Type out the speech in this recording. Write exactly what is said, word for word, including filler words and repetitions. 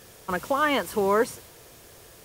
on a client's horse,